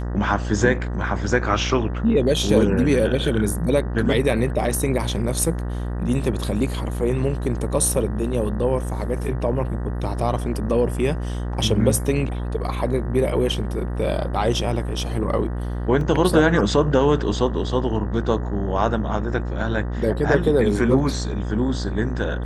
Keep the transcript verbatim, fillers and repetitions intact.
ومحفزاك محفزاك على الشغل. دي يا باشا دي يا باشا بالنسبة لك، بعيد عن ان انت عايز تنجح عشان نفسك، دي انت بتخليك حرفيا ممكن تكسر الدنيا وتدور في حاجات انت عمرك ما كنت هتعرف انت تدور فيها عشان بس ومهم. تنجح وتبقى حاجة كبيرة قوي عشان ت- ت- تعيش اهلك عيشة حلوة قوي. وانت برضه يعني بصراحة قصاد دوت قصاد قصاد غربتك وعدم قعدتك في اهلك، ده كده هل كده بالظبط. الفلوس الفلوس اللي انت